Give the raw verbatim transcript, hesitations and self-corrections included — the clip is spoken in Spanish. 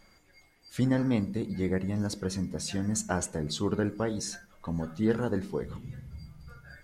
Finalmente llegarían las presentaciones hasta el sur del país, como Tierra del Fuego.